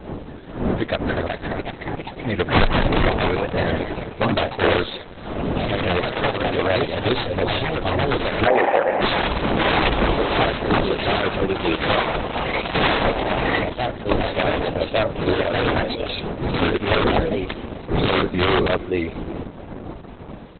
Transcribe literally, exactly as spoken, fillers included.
pick up trash, need to go with it, run backwards, and then it's over the right, and this and it's short on all of that. The tire totally to the truck. That's out to the access. So the view of the